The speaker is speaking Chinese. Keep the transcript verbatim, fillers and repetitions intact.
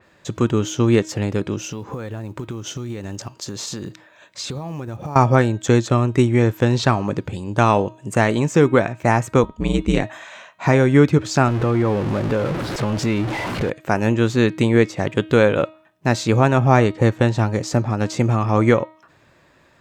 是不读书也成立的读书会，让你不读书也能长知识。喜欢我们的话，欢迎追踪、订阅、分享我们的频道。我们在 Instagram、Facebook、Media 还有 YouTube 上都有我们的踪迹，对，反正就是订阅起来就对了。那喜欢的话也可以分享给身旁的亲朋好友。